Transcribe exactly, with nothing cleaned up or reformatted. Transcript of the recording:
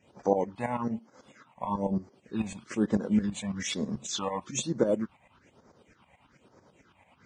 fall down. Um, it is a freaking amazing machine. So if you see bad